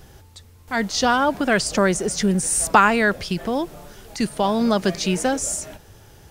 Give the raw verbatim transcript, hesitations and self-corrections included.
Our job with our stories is to inspire people to fall in love with Jesus,